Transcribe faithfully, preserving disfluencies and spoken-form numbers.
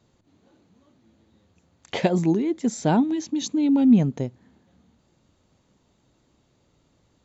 козлы эти самые смешные моменты